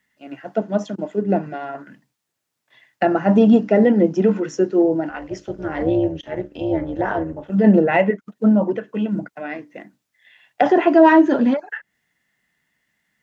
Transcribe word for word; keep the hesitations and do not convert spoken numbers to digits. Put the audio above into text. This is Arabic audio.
يعني حتى في مصر المفروض لمّا لمّا حد ييجي يتكلّم ندّي له فرصته، ما نعلّيش صوتنا عليه، مش عارف إيه، يعني لأ، المفروض إن العادة دي تكون موجودة في كل المجتمعات يعني. آخر حاجة بقى عايزة أقولها لك